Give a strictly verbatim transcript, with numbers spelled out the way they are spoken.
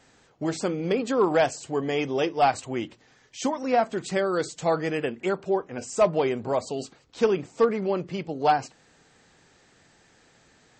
where some major arrests were made late last week. Shortly after terrorists targeted an airport and a subway in Brussels, killing thirty-one people last